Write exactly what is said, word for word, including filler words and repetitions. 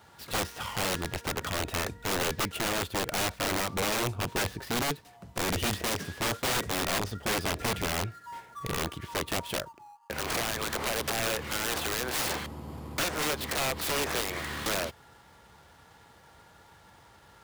It's just hard with this type of content. Anyway, big challenge to it after I'm not boring. Hopefully I succeeded. And a huge thanks to Fortnite and all the supporters on Patreon. And keep your fight chop sharp. Flying like a fighter pilot, Mister Rivers. Nothing much cops, anything.